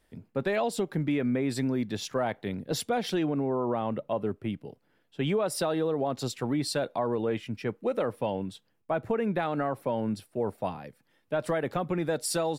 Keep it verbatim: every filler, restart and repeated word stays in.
but they also can be amazingly distracting, especially when we're around other people. So U S Cellular wants us to reset our relationship with our phones by putting down our phones for five. That's right, a company that sells